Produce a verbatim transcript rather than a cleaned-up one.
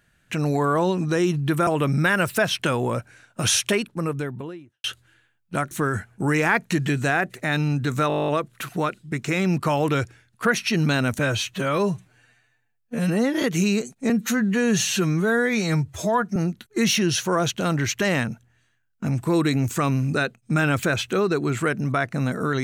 world, they developed a manifesto, a, a statement of their beliefs. Doctor reacted to that and developed what became called a Christian Manifesto. And in it, he introduced some very important issues for us to understand. I'm quoting from that manifesto that was written back in the early